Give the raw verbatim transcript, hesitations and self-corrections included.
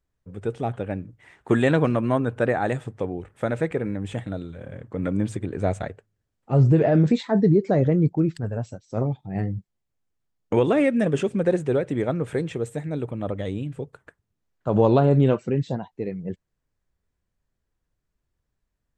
بتطلع تغني. كلنا كنا بنقعد نتريق عليها في الطابور، فانا فاكر ان مش احنا اللي كنا بنمسك الاذاعه ساعتها. قصدي بقى مفيش حد بيطلع يغني كوري في مدرسة الصراحة يعني. والله يا ابني انا بشوف مدارس دلوقتي بيغنوا فرنش، بس احنا اللي كنا راجعين فكك. طب والله يا ابني لو فرنش انا احترم.